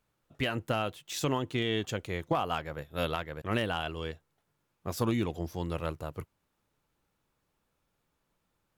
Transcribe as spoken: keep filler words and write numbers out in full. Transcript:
pianta, ci sono anche, c'è anche qua l'agave, l'agave, non è l'aloe, ma solo io lo confondo in realtà. Per...